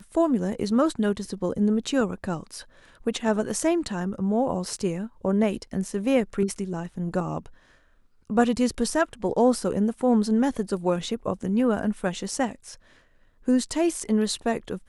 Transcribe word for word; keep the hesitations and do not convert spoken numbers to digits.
The formula is most noticeable in the maturer cults, which have at the same time a more austere, ornate, and severe priestly life and garb. But it is perceptible also in the forms and methods of worship of the newer and fresher sects, whose tastes in respect of